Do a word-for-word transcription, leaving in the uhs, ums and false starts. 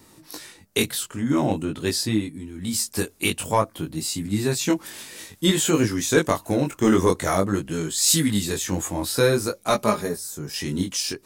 excluant de dresser une liste étroite des civilisations, il se réjouissait par contre que le vocable de civilisation française apparaisse chez Nietzsche